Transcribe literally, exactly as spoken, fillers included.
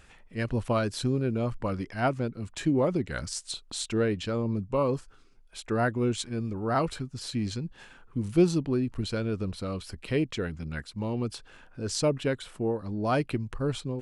amplified soon enough by the advent of two other guests, stray gentlemen both, stragglers in the rout of the season, who visibly presented themselves to Kate during the next moments as subjects for a like impersonal